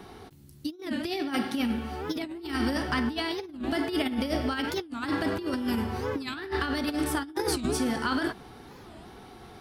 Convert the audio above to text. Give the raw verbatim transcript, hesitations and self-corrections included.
ഇന്നത്തെ വാക്യം യിരെമ്യാവ് അധ്യായം മുപ്പത്തിരണ്ട് വാക്യം നാൽപ്പത്തി ഒന്ന്. ഞാൻ അവരിൽ സന്തോഷിച്ച് അവർ